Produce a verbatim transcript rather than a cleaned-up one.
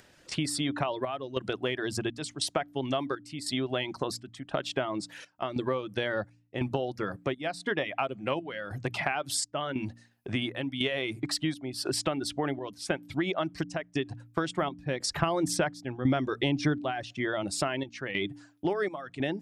T C U Colorado a little bit later. Is it a disrespectful number? T C U laying close to two touchdowns on the road there in Boulder. But yesterday, out of nowhere, the Cavs stunned the N B A, excuse me, stunned the sporting world, sent three unprotected first-round picks. Colin Sexton, remember, injured last year on a sign and trade. Lauri Markkanen,